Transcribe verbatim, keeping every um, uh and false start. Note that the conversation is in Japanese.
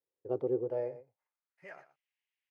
それがどれぐらい？いや、